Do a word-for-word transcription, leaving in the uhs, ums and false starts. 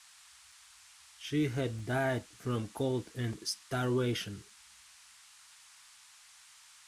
She had died from cold and starvation.